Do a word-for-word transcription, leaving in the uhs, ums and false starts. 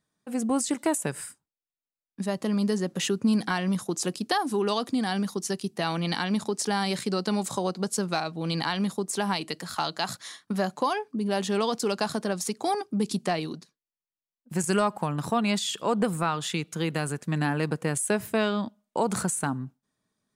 בזבוז של כסף. והתלמיד הזה פשוט ננעל מחוץ לכיתה, והוא לא רק ננעל מחוץ לכיתה, הוא ננעל מחוץ ליחידות המובחרות בצבא, והוא ננעל מחוץ להייטק אחר כך, והכל בגלל שלא רצו לקחת עליו סיכון בכיתה י'. וזה לא הכל, נכון? יש עוד דבר שהטריד אז את מנהלי בתי הספר, עוד חסם.